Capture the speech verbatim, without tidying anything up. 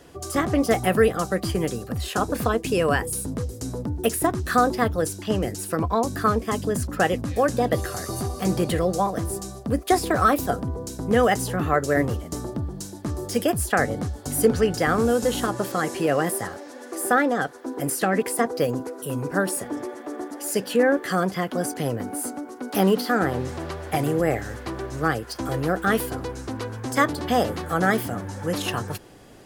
Tap into every opportunity with Shopify P O S. Accept contactless payments from all contactless credit or debit cards and digital wallets with just your iPhone. No extra hardware needed. To get started, simply download the Shopify P O S app, sign up, and start accepting in person. Secure contactless payments. Anytime, anywhere, right on your iPhone. Tap to pay on iPhone with Shopify.